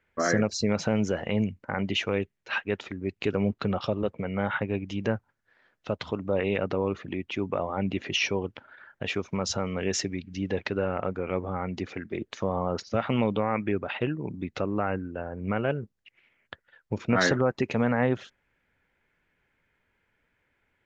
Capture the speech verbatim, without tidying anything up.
بس صحيح. نفسي مثلا زهقان، عندي شوية حاجات في البيت كده ممكن أخلط منها حاجة جديدة، فأدخل بقى إيه أدور في اليوتيوب أو عندي في الشغل، أشوف مثلا ريسيبي جديدة كده أجربها عندي في البيت. فالصراحة الموضوع بيبقى حلو، بيطلع ال- الملل، وفي نفس صحيح. الوقت كمان عارف